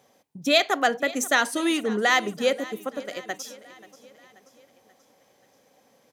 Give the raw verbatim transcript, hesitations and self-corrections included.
jeetaɓal tati sa sowi ɗum laabi jeetati fotata e tati